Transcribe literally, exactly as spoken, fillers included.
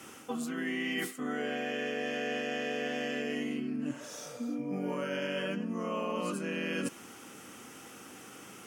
refrain when roses